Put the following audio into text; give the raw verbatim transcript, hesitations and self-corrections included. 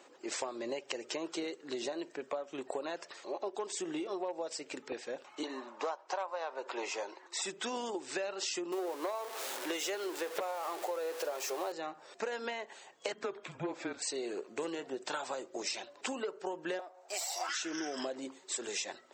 Il faut amener quelqu'un que les gens ne peuvent pas le connaître. On compte sur lui, on va voir ce qu'il peut faire. Il doit travailler avec les jeunes. Surtout vers chez nous au nord, les jeunes ne veulent pas encore être en chômage. Hein. Première étape qu'il doit faire, c'est donner du travail aux jeunes. Tous les problèmes ici chez nous au Mali, c'est les jeunes.